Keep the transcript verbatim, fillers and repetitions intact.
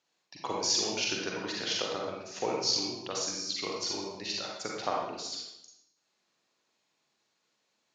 Die Kommission stimmt der Berichterstatterin voll zu, dass diese Situation nicht akzeptabel ist.